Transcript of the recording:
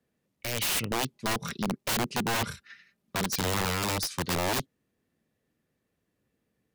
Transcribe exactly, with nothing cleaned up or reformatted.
Er ist Mittwoch im Entlebuch beim zweiten Anlass der Mitte.